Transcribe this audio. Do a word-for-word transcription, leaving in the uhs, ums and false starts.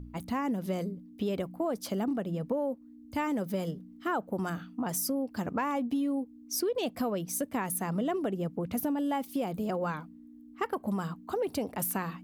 a Ta Novel fiye da kowace lambar yabo Ta Novel. Ha kuma masu karɓa biyu su ne kawai suka samu lambar yabo ta zaman lafiya da yawa. Haka kuma kwamitin ƙasa